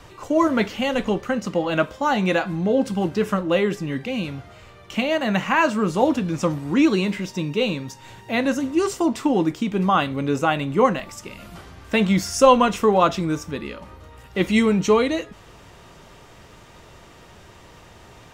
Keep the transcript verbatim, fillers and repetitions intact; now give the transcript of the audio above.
core mechanical principle and applying it at multiple different layers in your game can and has resulted in some really interesting games, and is a useful tool to keep in mind when designing your next game. Thank you so much for watching this video. If you enjoyed it,